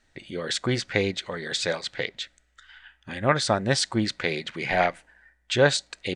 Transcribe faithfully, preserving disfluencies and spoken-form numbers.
your squeeze page or your sales page. I notice on this squeeze page we have just a